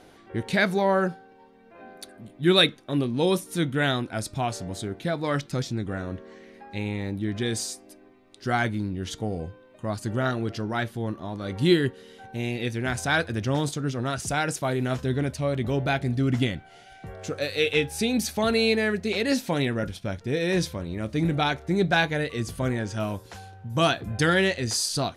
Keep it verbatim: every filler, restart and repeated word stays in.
Your Kevlar, you're like on the lowest to the ground as possible. So your Kevlar is touching the ground, and you're just dragging your skull across the ground with your rifle and all that gear. And if they're not sat if the drone instructors are not satisfied enough, they're gonna tell you to go back and do it again. It, it seems funny and everything. It is funny in retrospect. It is funny, you know. Thinking back, thinking back at it is funny as hell. But during it, it sucked.